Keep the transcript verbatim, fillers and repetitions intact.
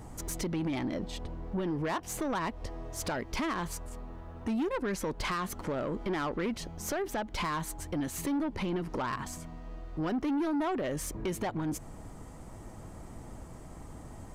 to be managed. When reps select Start Tasks, the universal task flow in Outreach serves up tasks in a single pane of glass. One thing you'll notice is that when